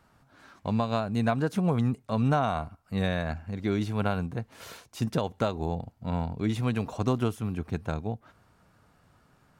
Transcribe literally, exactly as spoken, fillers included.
엄마가 네 남자친구 없나? 예, 이렇게 의심을 하는데 진짜 없다고. 어, 의심을 좀 걷어줬으면 좋겠다고.